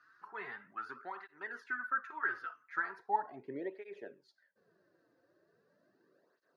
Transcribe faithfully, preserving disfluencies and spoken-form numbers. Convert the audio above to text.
Quinn was appointed Minister for Tourism, Transport and Communications.